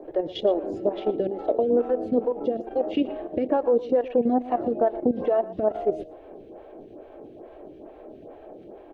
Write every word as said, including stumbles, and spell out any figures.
და შოუს ვაშინგტონის ყველაზე ცნობილ ჯაზ კლუბში ბეკა გოჩიაშვილმა სახელგანთქმულ ჯაზ ბასის